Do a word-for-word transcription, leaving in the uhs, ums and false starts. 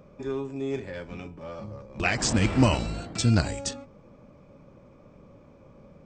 Angels need heaven above. Black Snake Moan tonight.